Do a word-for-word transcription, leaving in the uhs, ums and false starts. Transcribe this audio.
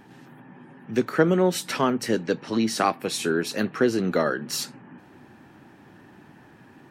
The criminals taunted the police officers and prison guards.